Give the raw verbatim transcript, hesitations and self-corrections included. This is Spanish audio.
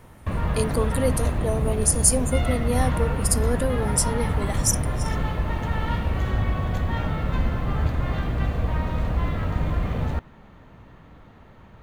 En concreto, la urbanización fue planeada por Isidoro González Velázquez.